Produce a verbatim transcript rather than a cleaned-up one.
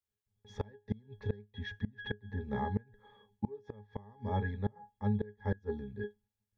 Seitdem trägt die Spielstätte den Namen "Ursa Farm Arena an der Kaiserlinde".